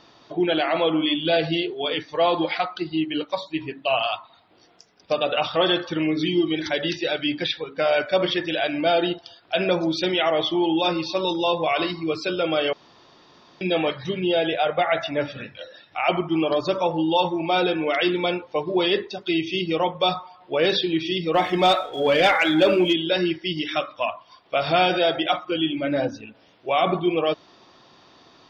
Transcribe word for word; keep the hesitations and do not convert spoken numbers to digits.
يكون العمل لله وإفراد حقه بالقصد في الطاعة. فقد أخرج الترمذي من حديث أبي كبشة الأنماري أنه سمع رسول الله صلى الله عليه وسلم يقول إنما الدنيا لأربعة نفر: عبد رزقه الله مالا وعلما فهو يتقي فيه ربه ويصل فيه رحمه ويعلم لله فيه حقا، فهذا بأفضل المنازل. وعبد رزقه